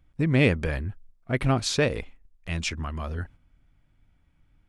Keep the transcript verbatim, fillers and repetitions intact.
"They may have been. I cannot say," answered my mother.